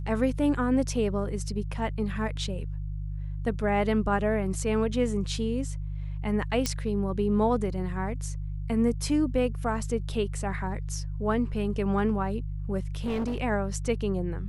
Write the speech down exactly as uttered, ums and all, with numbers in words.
Everything on the table is to be cut in heart shape. The bread and butter and sandwiches and cheese, and the ice cream will be molded in hearts, and the two big frosted cakes are hearts, one pink and one white, with candy arrows sticking in them.